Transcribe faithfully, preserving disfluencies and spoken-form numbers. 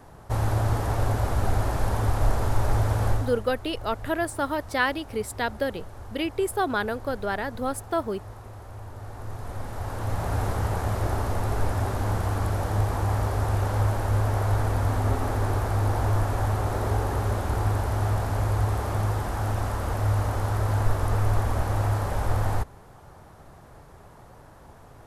ଦୁର୍ଗଟି ଅଠର ଶହ ଚାରି ଖ୍ରୀଷ୍ଟାବ୍ଦରେ ବ୍ରିଟିଶମାନଙ୍କ ଦ୍ୱାରା ଧ୍ୱସ୍ତ ହୋଇ